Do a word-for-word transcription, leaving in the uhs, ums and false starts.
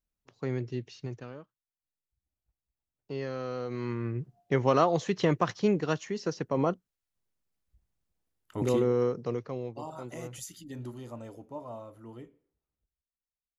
Pourquoi ils mettent des piscines intérieures? Et, euh, et voilà. Ensuite, il y a un parking gratuit, ça c'est pas mal. Ok. Dans le, dans le cas où on veut Ah, prendre. eh, euh, tu sais qu'ils viennent d'ouvrir un aéroport à Vloré?